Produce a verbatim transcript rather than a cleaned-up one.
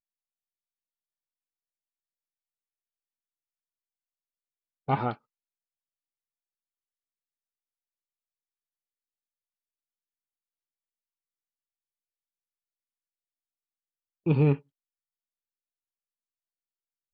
Ajá. Ujú.